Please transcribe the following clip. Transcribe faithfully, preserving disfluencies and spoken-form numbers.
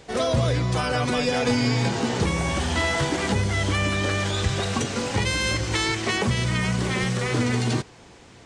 voy para Mayarín.